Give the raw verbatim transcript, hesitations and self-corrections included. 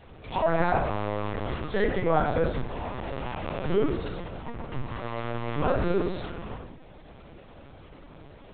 Alright, safety glasses. Boots. Lenses.